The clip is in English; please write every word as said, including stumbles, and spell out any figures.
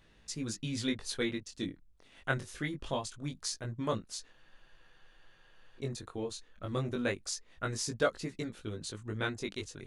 he was easily persuaded to do, and the three past weeks and months intercourse among the lakes and the seductive influence of romantic Italy